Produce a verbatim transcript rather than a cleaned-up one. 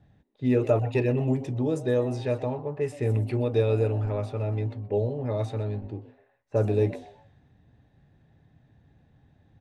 que eu tava querendo muito, e duas delas já estão acontecendo, que uma delas era um relacionamento bom, um relacionamento, sabe, legal.